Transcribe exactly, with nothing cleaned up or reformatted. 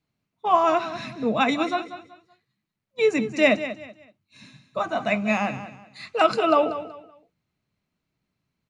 พอหนูอายุสัก ยี่สิบเจ็ด ก็จะแต่งงาน แล้วคือเรา